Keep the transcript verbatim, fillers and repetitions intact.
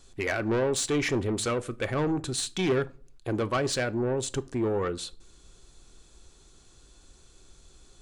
The admiral stationed himself at the helm to steer, and the vice-admirals took the oars.